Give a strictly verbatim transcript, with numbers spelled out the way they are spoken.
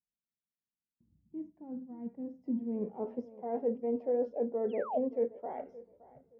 This caused writers to dream of space adventures aboard the "Enterprise".